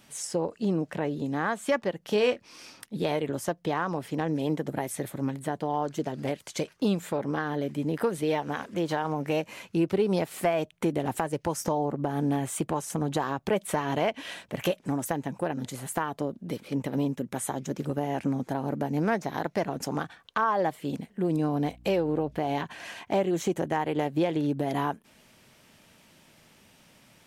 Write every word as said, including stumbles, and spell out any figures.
in Ucraina, sia perché ieri, lo sappiamo, finalmente dovrà essere formalizzato oggi dal vertice informale di Nicosia, ma diciamo che i primi effetti della fase post-Orban si possono già apprezzare, perché nonostante ancora non ci sia stato definitivamente il passaggio di governo tra Orban e Magyar, però insomma alla fine l'Unione Europea è riuscita a dare la via libera